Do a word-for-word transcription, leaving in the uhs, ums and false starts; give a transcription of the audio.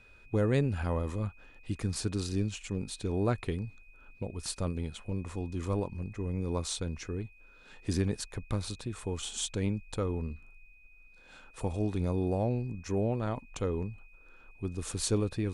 wherein, however, he considers the instrument still lacking, notwithstanding its wonderful development during the last century, is in its capacity for sustained tone, for holding a long, drawn-out tone with the facility of